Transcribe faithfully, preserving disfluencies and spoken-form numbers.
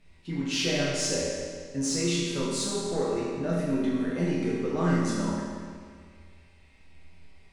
He would sham sick, and say she felt so poorly nothing would do her any good but lion's milk.